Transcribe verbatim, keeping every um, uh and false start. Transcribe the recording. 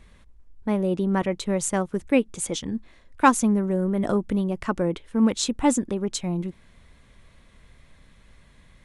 my lady muttered to herself with great decision, crossing the room and opening a cupboard, from which she presently returned